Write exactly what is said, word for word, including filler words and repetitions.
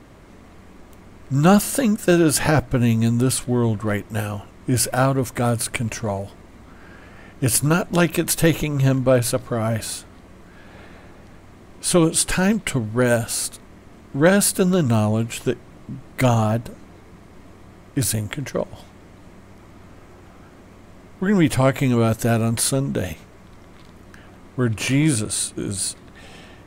Nothing that is happening in this world right now is out of God's control. It's not like it's taking him by surprise. So it's time to rest. Rest in the knowledge that God is in control. We're going to be talking about that on Sunday, where Jesus is